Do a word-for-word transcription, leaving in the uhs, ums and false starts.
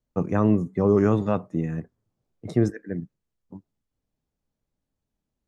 Yalnız Yo- Yozgat'tı yani. İkimiz de bilemedik.